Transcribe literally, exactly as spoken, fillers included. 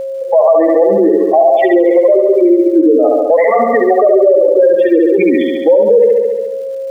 পাহাড়ি বন্দে আজ ছিল সকাল থেকে উত্তেজনা, অশান্তির মোকাবিলা মোতায়েন ছিল পুলিশ। বন্দে